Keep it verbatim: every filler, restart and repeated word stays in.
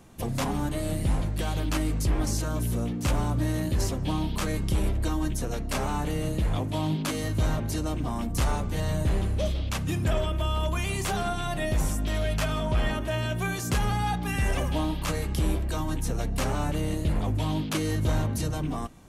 I want it, gotta make to myself a promise. I won't quit, keep going till I got it. I won't give up till I'm on top, yeah. You know I'm always honest, there ain't no way I'm ever stopping. I won't quit, keep going till I got it. I won't give up till I'm on